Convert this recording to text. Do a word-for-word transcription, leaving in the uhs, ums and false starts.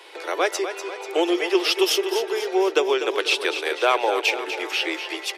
На кровати он увидел, что супруга его, довольно почтенная дама, очень любившая пить